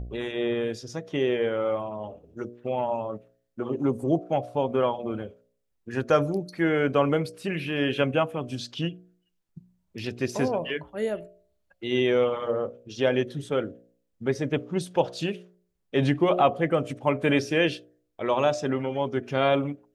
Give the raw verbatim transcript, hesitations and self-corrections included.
Et c'est ça qui est euh, le point, le, le gros point fort de la randonnée. Je t'avoue que dans le même style, j'ai- j'aime bien faire du ski. J'étais Oh, saisonnier incroyable. et euh, j'y allais tout seul. Mais c'était plus sportif. Et du coup, après, quand tu prends le télésiège, alors là, c'est le moment de calme.